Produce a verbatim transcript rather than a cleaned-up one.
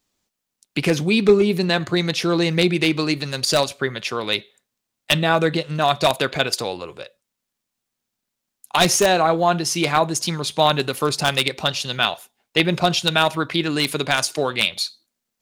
because we believed in them prematurely, and maybe they believed in themselves prematurely, and now they're getting knocked off their pedestal a little bit. I said I wanted to see how this team responded the first time they get punched in the mouth. They've been punched in the mouth repeatedly for the past four games.